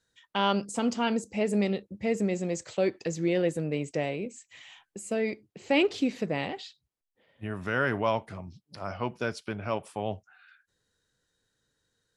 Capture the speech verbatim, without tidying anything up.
Um, sometimes pessimism, pessimism is cloaked as realism these days. So thank you for that. You're very welcome. I hope that's been helpful.